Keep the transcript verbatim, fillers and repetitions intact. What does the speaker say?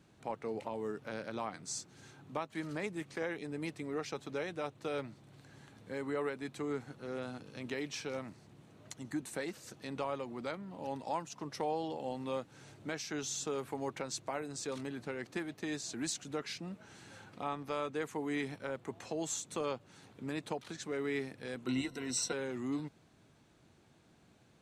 part of our uh, alliance. But we made it clear in the meeting with Russia today that um, uh, we are ready to uh, engage um, in good faith in dialogue with them on arms control, on uh, measures uh, for more transparency on military activities, risk reduction. And uh, therefore we uh, proposed uh, many topics where we uh, believe there is uh, room.